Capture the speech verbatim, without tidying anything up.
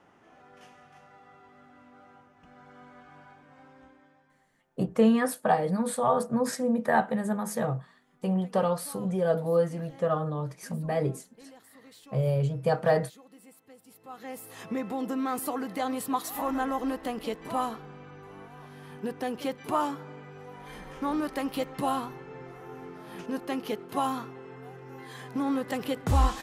E tem as praias, não só, não se limita apenas a Maceió. Tem o litoral sul de Alagoas e o litoral norte, que são belíssimos. É, a gente tem a praia do... Mais bon, demain sort le dernier smartphone, alors ne t'inquiète pas. Ne t'inquiète pas. Non, ne t'inquiète pas. Ne t'inquiète pas. Non, ne t'inquiète pas.